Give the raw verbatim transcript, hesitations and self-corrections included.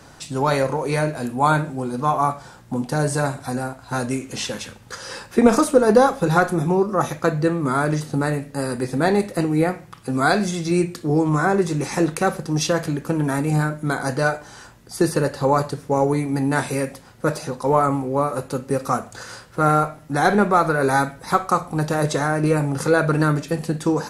زوايا الرؤية، الألوان والإضاءة ممتازة على هذه الشاشة. فيما يخص بالأداء فالهاتف محمول راح يقدم معالج بثمانية أنوية. المعالج الجديد وهو المعالج اللي حل كافة المشاكل اللي كنا نعانيها مع أداء سلسلة هواتف هواوي من ناحية فتح القوائم والتطبيقات. فلعبنا بعض الألعاب، حقق نتائج عالية من خلال برنامج انتن تو،